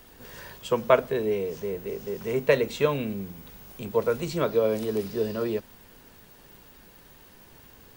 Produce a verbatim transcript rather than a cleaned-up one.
son parte de, de, de, de esta elección importantísima que va a venir el veintidós de noviembre.